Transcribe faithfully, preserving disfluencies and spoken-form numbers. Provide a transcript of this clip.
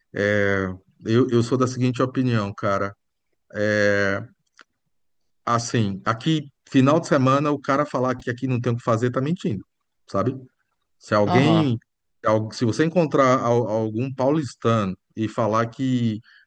É, eu, eu sou da seguinte opinião, cara. É, assim, aqui, final de semana, o cara falar que aqui não tem o que fazer, tá mentindo, sabe? Se Aham. alguém, al- se você encontrar al- algum paulistano e falar que